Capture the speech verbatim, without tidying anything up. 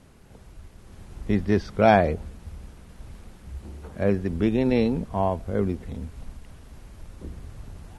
is described as the beginning of everything.